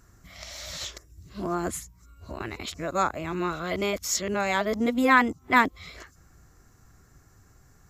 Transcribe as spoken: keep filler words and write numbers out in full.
was honest with that. I'm a net, so no, I didn't be on that.